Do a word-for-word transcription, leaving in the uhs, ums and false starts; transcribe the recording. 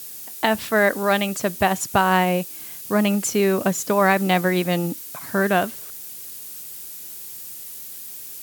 effort running to Best Buy, running to a store I've never even heard of.